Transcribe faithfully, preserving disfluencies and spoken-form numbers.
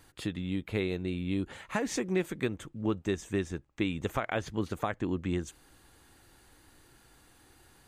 to the U K and E U. How significant would this visit be? The fact, I suppose, the fact it would be his